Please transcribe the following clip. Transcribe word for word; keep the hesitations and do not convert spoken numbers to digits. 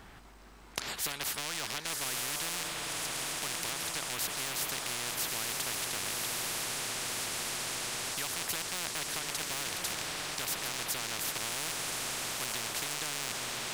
Seine Frau Johanna war Jüdin und brachte aus erster Ehe zwei Töchter mit. Jochen Klepper erkannte bald, dass er mit seiner Frau und den Kindern